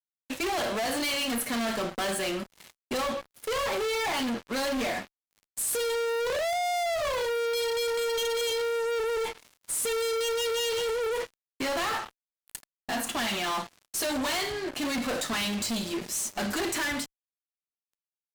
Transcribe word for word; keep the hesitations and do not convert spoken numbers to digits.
feel it resonating. It's kind of like a buzzing. You'll feel it here and really here. Sing, sing. Feel that? That's twang, y'all. So when can we put twang to use? A good time to